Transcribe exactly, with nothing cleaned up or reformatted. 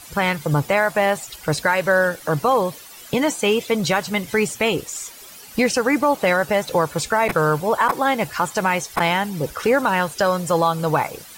plan from a therapist, prescriber, or both in a safe and judgment-free space. Your Cerebral therapist or prescriber will outline a customized plan with clear milestones along the way,